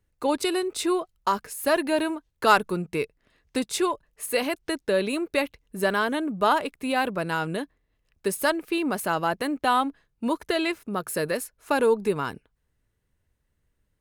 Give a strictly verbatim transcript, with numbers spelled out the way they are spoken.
کوچلن چھُ اکھ سرگرم کارکُن تہِ تہٕ چھُ صحت تہٕ تعلیم پٮ۪ٹھٕ زنانَن بااختیار بناونہٕ تہٕ صنفی مساواتَن تام مُختلف مقصدَس فروغ دِوان۔